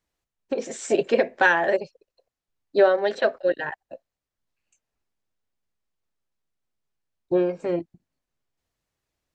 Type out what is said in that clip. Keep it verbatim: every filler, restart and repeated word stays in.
Sí, qué padre. Yo amo el chocolate. Ujú.